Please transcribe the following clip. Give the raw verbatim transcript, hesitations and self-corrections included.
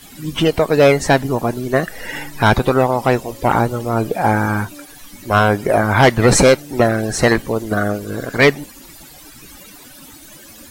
video ito, kagaya ng sabi ko kanina, uh, tutulungan ko kayo kung paano mag uh, mag uh, hard reset ng cellphone ng Redmi